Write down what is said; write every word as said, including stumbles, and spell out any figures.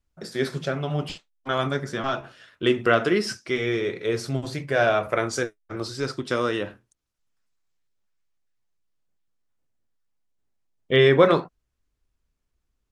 Estoy escuchando mucho una banda que se llama La Imperatriz, que es música francesa. No sé si has escuchado de ella. Eh, bueno,